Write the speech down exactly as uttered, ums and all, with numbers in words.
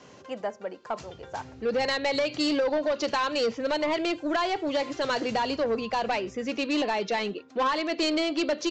की दस बड़ी खबरों के साथ। लुधियाना एमएलए की लोगों को चेतावनी, सिंधवा नहर में कूड़ा या पूजा की सामग्री डाली तो होगी कार्रवाई, सीसीटीवी लगाए जाएंगे। मोहाली में तीन दिन की बच्ची